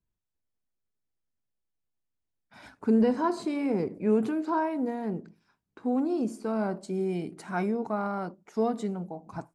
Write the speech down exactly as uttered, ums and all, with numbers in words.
근데 사실 요즘 사회는 돈이 있어야지 자유가 주어지는 것 같아.